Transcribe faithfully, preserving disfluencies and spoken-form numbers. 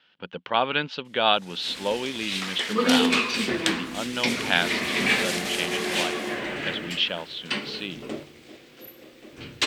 but the providence of God was slowly leading Mister Brown to the unknown path to a sudden change of life, as we shall soon see.